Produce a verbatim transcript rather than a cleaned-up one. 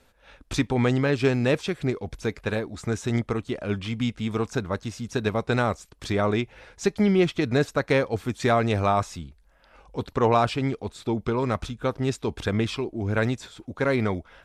Připomeňme, že ne všechny obce, které usnesení proti L G B T v roce dva tisíce devatenáct přijali, se k nim ještě dnes také oficiálně hlásí. Od prohlášení odstoupilo například město Přemyšl u hranic s Ukrajinou